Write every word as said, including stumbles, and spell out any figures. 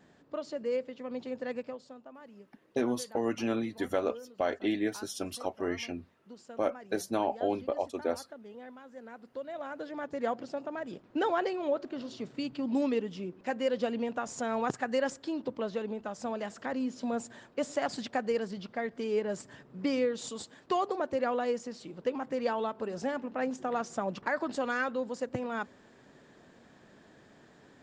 proceder efetivamente à entrega que é o Santa Maria. It was originally developed by Alia Systems Corporation, but is now owned by Autodesk. Também armazenado toneladas de material para o Santa Maria. Não há nenhum outro que justifique o número de cadeiras de alimentação, as cadeiras quíntuplas de alimentação, aliás, caríssimas, excesso de cadeiras e de carteiras, berços, todo o material lá é excessivo. Tem material lá, por exemplo, para instalação de ar-condicionado, você tem lá